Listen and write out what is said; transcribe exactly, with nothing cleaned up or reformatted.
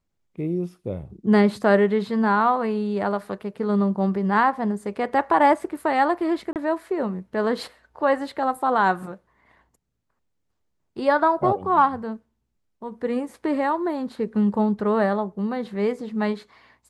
Que isso, cara? na história original e ela falou que aquilo não combinava, não sei o que. Até parece que foi ela que reescreveu o filme, pelas coisas que ela falava. E eu não Caramba. concordo. O príncipe realmente encontrou ela algumas vezes, mas